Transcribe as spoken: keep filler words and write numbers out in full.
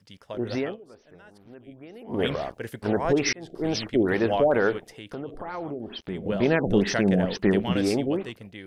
declutter the house. And that's in the beginning, but if a garage is clean, people can walk into it, take a look, they will. They'll check it out. They want to see what they can do.